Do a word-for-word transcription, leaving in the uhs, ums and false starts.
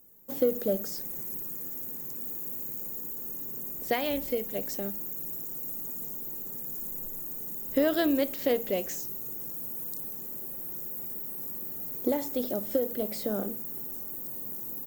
Filplex. Sei ein Filplexer. Höre mit Filplex. Lass dich auf Filplex hören.